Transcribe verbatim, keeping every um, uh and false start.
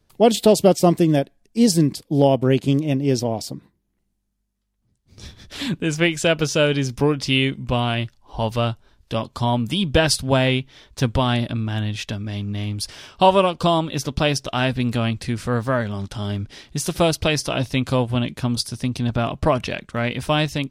Why don't you tell us about something that isn't law-breaking and is awesome? This week's episode is brought to you by Hover dot com, the best way to buy and manage domain names. Hover dot com is the place that I've been going to for a very long time. It's the first place that I think of when it comes to thinking about a project, right? If I think